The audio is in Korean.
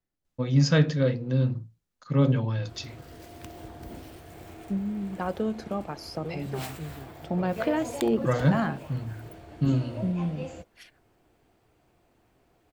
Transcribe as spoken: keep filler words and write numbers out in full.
뭐 인사이트가 있는 그런 영화였지. 음, 나도 들어봤어, 베너. 정말 그래? 클래식이잖아. 음. 음. 음,